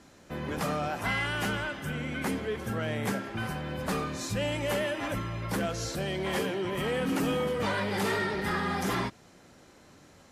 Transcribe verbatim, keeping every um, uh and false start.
With a happy refrain, singing, just singing in the rain.